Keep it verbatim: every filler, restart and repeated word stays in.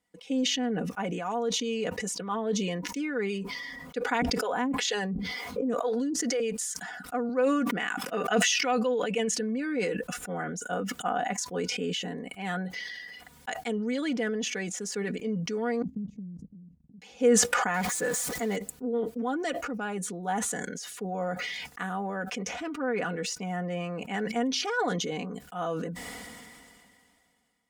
application of ideology, epistemology, and theory to practical action, you know, elucidates a roadmap of, of struggle against a myriad of forms of uh, exploitation, and and really demonstrates the sort of enduring his praxis, and it one that provides lessons for our contemporary understanding and and challenging of